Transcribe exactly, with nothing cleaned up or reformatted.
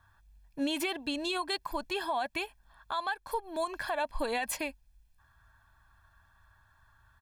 নিজের বিনিয়োগে ক্ষতি হওয়াতে আমার খুব মন খারাপ হয়ে আছে।